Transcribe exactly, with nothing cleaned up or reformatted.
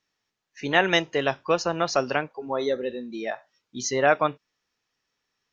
Finalmente las cosas no saldrán como ella pretendía, y será contra